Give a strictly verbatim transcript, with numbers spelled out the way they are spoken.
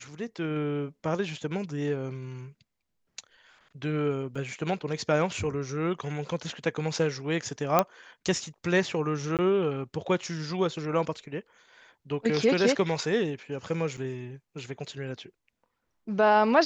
je voulais te parler justement des, euh, de bah, justement ton expérience sur le jeu, comment, quand est-ce que tu as commencé à jouer, et cetera. Qu'est-ce qui te plaît sur le jeu, euh, pourquoi tu joues à ce jeu-là en particulier. Donc euh, Ok, je te laisse ok. commencer et puis après moi je vais, je vais continuer là-dessus. Bah moi